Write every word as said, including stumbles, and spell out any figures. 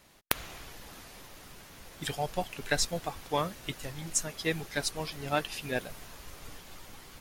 Il remporte le classement par points et termine cinquième au classement général final.